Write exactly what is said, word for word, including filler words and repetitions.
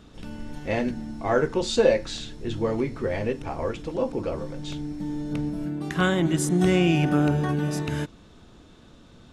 And Article six is where we granted powers to local governments. Kindest neighbors.